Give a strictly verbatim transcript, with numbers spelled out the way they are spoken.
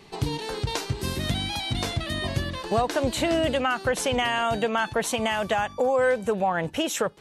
Welcome to Democracy Now!, democracy now dot org, The War and Peace Report.